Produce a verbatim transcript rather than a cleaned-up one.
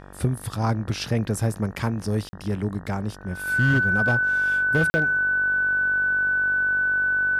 fünf Fragen beschränkt. Das heißt, man kann solche Dialoge gar nicht mehr führen. Aber Wolfgang...